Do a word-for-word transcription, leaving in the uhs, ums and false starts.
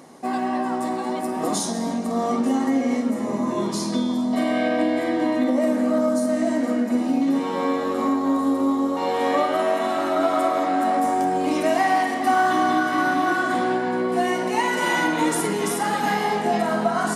Nos encontraremos lejos del olvido. Libertad, te queremos y saber de la paz.